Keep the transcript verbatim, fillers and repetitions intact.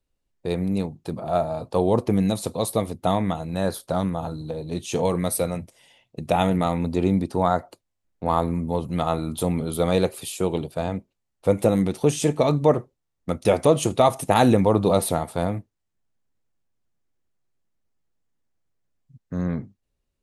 فاهمني، وبتبقى طورت من نفسك اصلا في التعامل مع الناس والتعامل مع الاتش ار مثلا، التعامل مع المديرين بتوعك ومع الموز- مع الزم- زمايلك في الشغل، فاهم. فانت لما بتخش شركة اكبر ما بتعطلش وبتعرف تتعلم برضو اسرع، فاهم. امم